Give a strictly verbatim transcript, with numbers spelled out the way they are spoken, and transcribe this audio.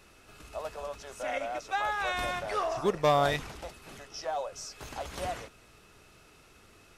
I look a little too badass with my foot. Goodbye. You're jealous. I get it.